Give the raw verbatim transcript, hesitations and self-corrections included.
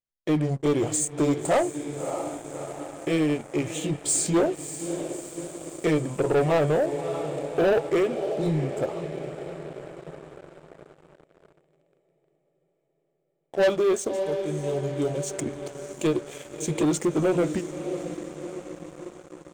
el imperio azteca, el egipcio, el romano o el inca. ¿Cuál de esos no tenía un idioma escrito? Si quieres que te lo repita.